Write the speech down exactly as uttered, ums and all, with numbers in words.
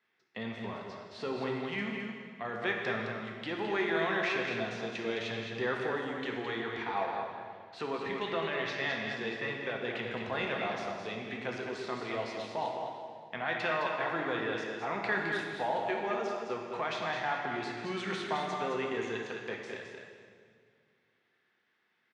Influence. So when you are a victim, you give away your ownership in that situation, therefore you give away your power. So what people don't understand is they think that they can complain about something because it was somebody else's fault. And I tell everybody this, I don't care whose fault it was, the question I have for you is whose responsibility is it to fix it?